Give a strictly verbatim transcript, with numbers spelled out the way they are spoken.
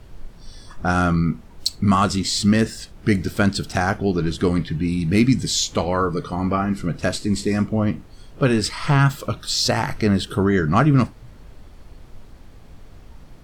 Um, Mozzie Smith, big defensive tackle that is going to be maybe the star of the combine from a testing standpoint, but is half a sack in his career, not even a